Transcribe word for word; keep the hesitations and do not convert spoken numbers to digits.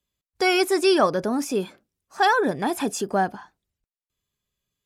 对于自己有的东西还要忍耐才奇怪吧。